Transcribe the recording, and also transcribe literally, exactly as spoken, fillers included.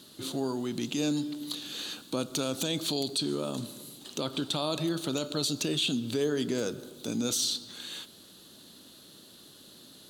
Before we begin, but uh, thankful to um, Doctor Todd here for that presentation. Very good. And this